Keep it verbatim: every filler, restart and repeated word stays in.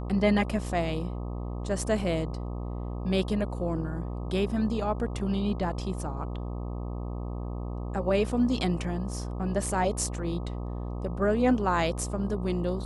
And then a cafe, just ahead, making a corner, gave him the opportunity that he sought. Away from the entrance, on the side street, the brilliant lights from the windows